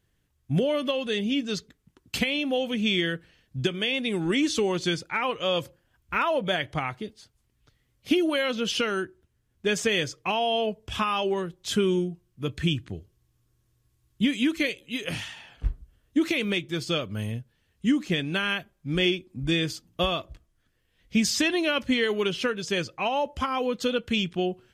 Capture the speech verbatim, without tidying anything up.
More, though, than he just came over here demanding resources out of our back pockets, he wears a shirt that says all power to the people. You you can't you, you can't make this up, man. You cannot make this up. He's sitting up here with a shirt that says all power to the people,